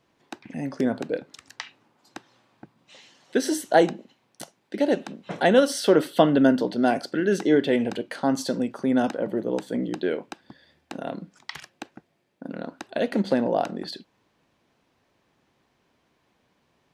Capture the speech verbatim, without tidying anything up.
and clean up a bit. This is, I, they gotta, I know this is sort of fundamental to Max, but it is irritating to have to constantly clean up every little thing you do. Um, I don't know. I complain a lot in these two.